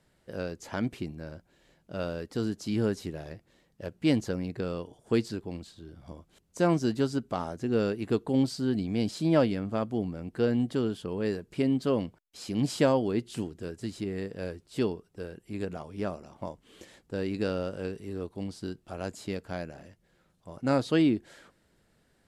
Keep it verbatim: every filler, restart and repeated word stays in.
呃产品呢，呃就是集合起来，呃变成一个灰质公司哈、哦。这样子就是把这个一个公司里面新药研发部门跟就是所谓的偏重行销为主的这些呃旧的一个老药了哈、哦、的一个呃一个公司把它切开来，哦，那所以